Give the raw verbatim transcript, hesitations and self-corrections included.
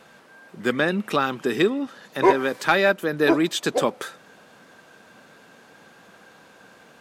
The men climbed the hill, and they were tired when they reached the top.